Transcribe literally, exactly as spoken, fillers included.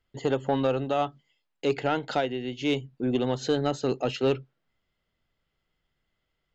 telefonlarında ekran kaydedici uygulaması nasıl açılır?